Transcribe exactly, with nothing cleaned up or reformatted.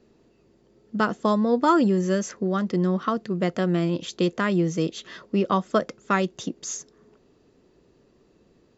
but for mobile users who want to know how to better manage data usage we offered five tips